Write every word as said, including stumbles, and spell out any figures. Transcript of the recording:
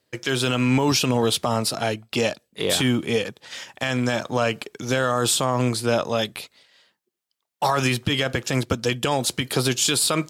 Like there's an emotional response I get yeah. to it. And that like there are songs that like are these big epic things, but they don't, because it's just some